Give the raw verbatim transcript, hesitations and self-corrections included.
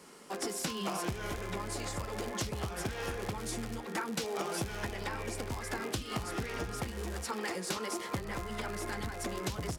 what it seems. The ones who's following dreams, the ones who knock down doors, and the loudest to pass down keys. Bring up the speed with a tongue that is honest, and that we understand how to be modest.